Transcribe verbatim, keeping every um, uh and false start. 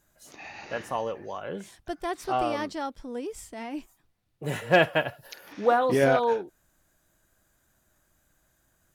That's all it was. But that's what um, the Agile police say. Well, yeah. so